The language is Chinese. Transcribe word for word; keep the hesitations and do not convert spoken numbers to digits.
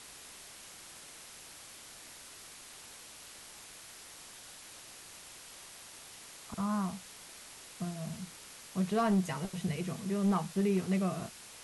啊，嗯，我知道你讲的是哪种，就脑子里有那个